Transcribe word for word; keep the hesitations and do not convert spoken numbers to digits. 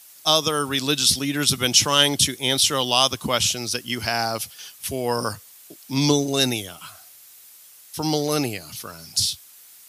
other religious leaders have been trying to answer a lot of the questions that you have for millennia. For millennia, friends.